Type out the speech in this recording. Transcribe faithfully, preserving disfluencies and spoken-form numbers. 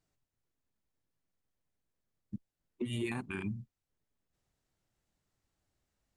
Gì á bạn?